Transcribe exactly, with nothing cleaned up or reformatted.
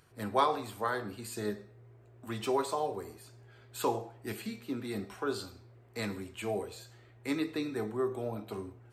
And while he's writing, he said, rejoice always. So if he can be in prison and rejoice, anything that we're going through,